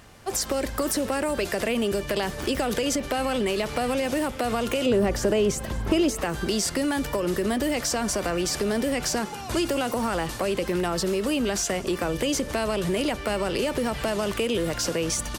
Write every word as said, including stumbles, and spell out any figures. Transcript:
Sport kutsub aeroobikatreeningutele igal teisipäeval, neljapäeval ja pühapäeval kell üheksateist. Helista viiskümmend kolmkümmend üheksa sada viiskümmend üheksa või tule kohale Paide gümnaasiumi võimlasse igal teisipäeval, neljapäeval ja pühapäeval kell üheksateist.